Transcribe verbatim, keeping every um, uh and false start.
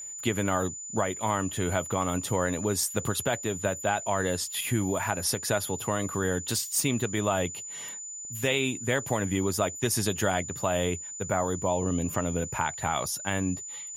given our right arm to have gone on tour. And it was the perspective that that artist who had a successful touring career just seemed to be like, they, their point of view was like, this is a drag to play the Bowery Ballroom in front of a packed house. And